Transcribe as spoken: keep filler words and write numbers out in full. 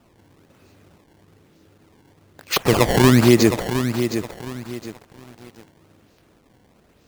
Что за хрень едет? Хрень едет, хрень едет.